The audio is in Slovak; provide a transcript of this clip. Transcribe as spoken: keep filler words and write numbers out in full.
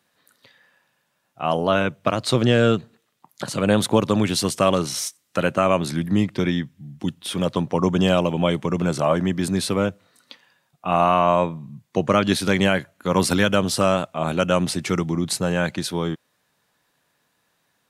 Ale pracovne sa venujem skôr tomu, že sa stále stretávam s ľuďmi, ktorí buď sú na tom podobne, alebo majú podobné záujmy biznisové. A popravde si tak nejak rozhliadam sa a hľadám si čo do budúcna nejaký svoj